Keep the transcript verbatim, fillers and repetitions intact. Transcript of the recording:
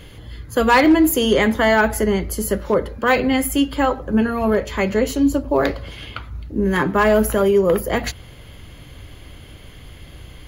So vitamin C, antioxidant to support brightness, sea kelp, mineral rich hydration support, and that biocellulose extract.